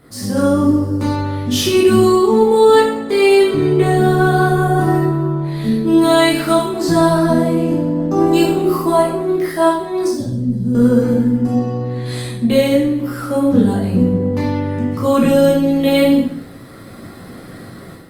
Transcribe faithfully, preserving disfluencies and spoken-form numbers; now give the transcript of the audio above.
Dẫu chỉ đủ muốn tim đơn, ngày không dài những khoảnh khắc giận hờn, đêm không lạnh cô đơn nên